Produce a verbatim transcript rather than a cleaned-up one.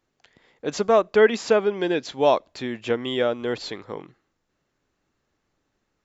It's about thirty-seven minutes' walk to Jamiyah Nursing Home.